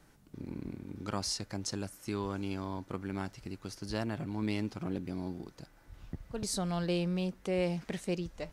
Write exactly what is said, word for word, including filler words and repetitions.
mh, grosse cancellazioni o problematiche di questo genere al momento non le abbiamo avute. Quali sono le mete preferite?